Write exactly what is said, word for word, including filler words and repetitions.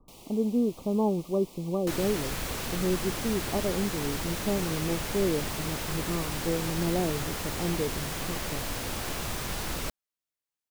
And indeed Clement was wasting away daily, and he had received other injuries internal and more serious than that to his arm during the melee which had ended in his capture.